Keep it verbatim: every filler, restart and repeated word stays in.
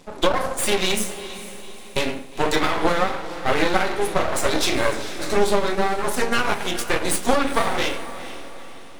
dos C Ds, en, porque me da hueva abrir el iTunes para pasarle chingadas. Es que no sabe nada, no sé nada, hipster, discúlpame.